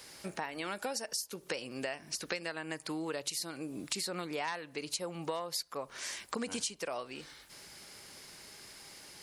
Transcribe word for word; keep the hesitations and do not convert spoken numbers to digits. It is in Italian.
Campagna, una cosa stupenda, stupenda la natura, ci sono, ci sono gli alberi, c'è un bosco. Come ti ci trovi?